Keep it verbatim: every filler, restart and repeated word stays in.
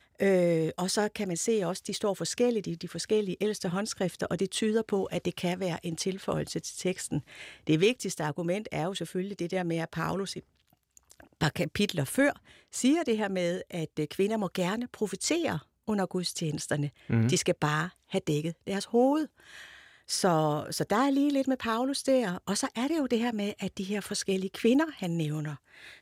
Øh, og så kan man se også, at de står forskelligt i de forskellige ældste håndskrifter, og det tyder på, at det kan være en tilføjelse til teksten. Det vigtigste argument er jo selvfølgelig det der med, at Paulus et par kapitler før siger det her med, at kvinder må gerne profetere under gudstjenesterne. Mm. De skal bare have dækket deres hoved. Så, så der er lige lidt med Paulus der, og så er det jo det her med, at de her forskellige kvinder, han nævner,